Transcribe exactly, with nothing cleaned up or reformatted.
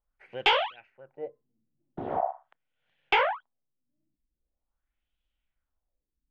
Flip it, I flipped it.